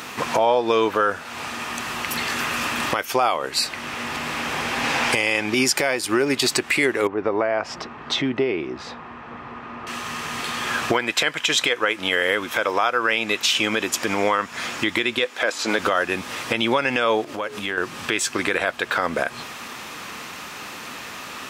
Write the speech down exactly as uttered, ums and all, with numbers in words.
all over my flowers. And these guys really just appeared over the last two days. When the temperatures get right in your area, we've had a lot of rain, it's humid, it's been warm, you're going to get pests in the garden, and you want to know what you're basically going to have to combat.